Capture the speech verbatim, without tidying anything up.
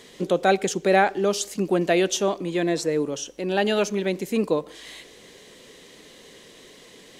un total que supera los cincuenta y ocho millones de euros. En el año dos mil veinticinco,